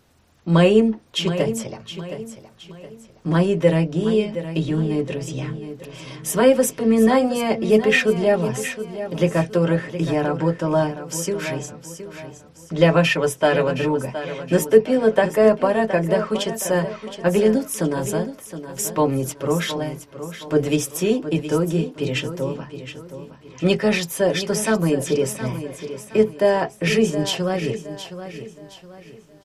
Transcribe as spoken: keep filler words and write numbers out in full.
Моим читателям, мои дорогие юные друзья, свои воспоминания я пишу для вас, для которых я работала всю жизнь. Для вашего старого друга наступила такая пора, когда хочется оглянуться назад, вспомнить прошлое, подвести итоги пережитого. Мне кажется, что самое интересное — это жизнь человека.